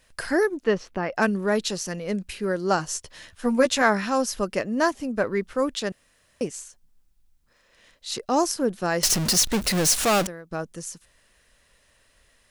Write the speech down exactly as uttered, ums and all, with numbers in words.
Curb this thy unrighteous and impure lust, from which our house will get nothing but reproach and disgrace. She also advised him to speak to his father about this.